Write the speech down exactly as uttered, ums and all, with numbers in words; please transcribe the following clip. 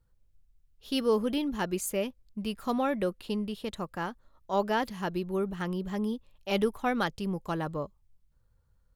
সি বহুদিন ভাবিছে দিখমৰ দক্ষিণ দিশে থকা অগাধ হাবিবোৰ ভাঙি ভাঙি এডোখৰ মাটি মোকলাব